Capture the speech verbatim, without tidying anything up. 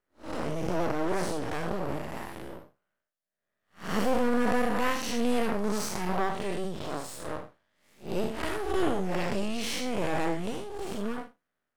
Aveva paura soltanto guardarlo. Aveva una barbaccia nera come uno scarabocchio d'inchiostro e tanto lunga che gli scendeva dal mento fino al